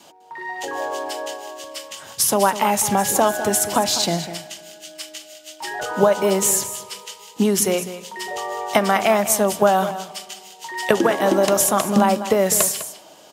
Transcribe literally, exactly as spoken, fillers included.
So I asked myself this question: what is music? And my answer, well, it went a little something like this.